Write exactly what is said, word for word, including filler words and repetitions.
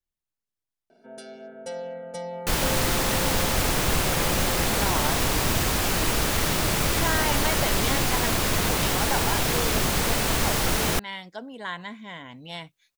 หรอใช่ไม่แต่เนี่ยกำลังคิดอยู่ไงว่าแบบว่าเออในแถวบริเวณนางก็มีร้านอาหารไง